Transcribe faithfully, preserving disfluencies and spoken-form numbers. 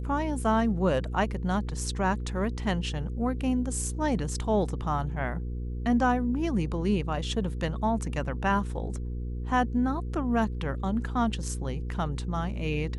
Try as I would, I could not distract her attention or gain the slightest hold upon her, and I really believe I should have been altogether baffled, had not the rector unconsciously come to my aid.